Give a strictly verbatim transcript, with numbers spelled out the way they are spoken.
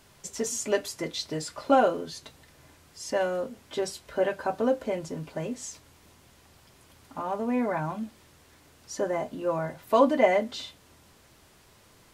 to slip stitch this closed. So just put a couple of pins in place all the way around so that your folded edge